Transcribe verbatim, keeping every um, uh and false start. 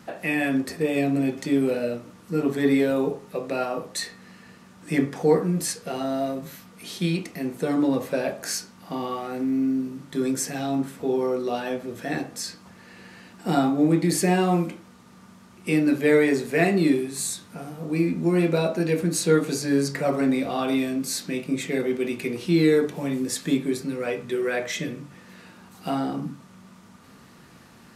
And today I'm going to do a little video about the importance of heat and thermal effects on doing sound for live events. Um, when we do sound in the various venues, uh, we worry about the different surfaces covering the audience, making sure everybody can hear, pointing the speakers in the right direction. Um,